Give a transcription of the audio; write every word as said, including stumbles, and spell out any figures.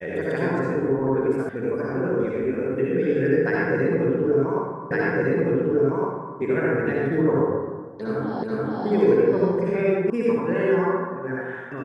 chắc chắn là sẽ thu hồi từ mình có khả năng rất nhiều nữa. Đến bây giờ đến tại thời điểm mà tôi đang có tại thời điểm mà tôi đang có thì nó là mình đang thua rồi. Đúng rồi, đúng rồi. Nhưng mà mình không cái hy vọng lên đó là